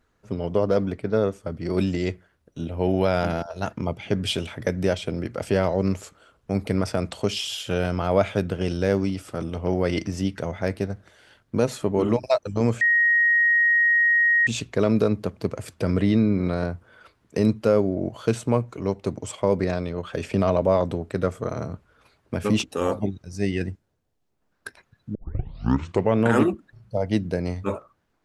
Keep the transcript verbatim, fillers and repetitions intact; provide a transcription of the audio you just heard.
في الموضوع ده قبل كده، فبيقول لي ايه اللي هو لا ما بحبش الحاجات دي عشان بيبقى فيها عنف. ممكن مثلا تخش مع واحد غلاوي فاللي هو يأذيك او حاجة كده. بس فبقول لهم مم. لا، اللي هو مفيش الكلام ده. انت بتبقى في التمرين، آه، انت وخصمك اللي هو بتبقوا صحاب يعني وخايفين على بعض وكده، فمفيش بالظبط اه. الأذية دي. غير طبعا ان هو أنا بيبقى ممكن ممتع جدا يعني.